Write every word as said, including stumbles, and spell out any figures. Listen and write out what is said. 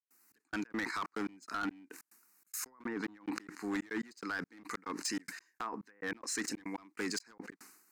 the pandemic happens, and for amazing young people, you're used to like being productive out there, not sitting in one place, just helping